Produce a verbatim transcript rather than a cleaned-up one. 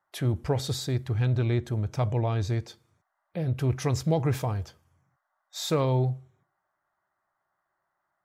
to process it, to handle it, to metabolize it, and to transmogrify it. So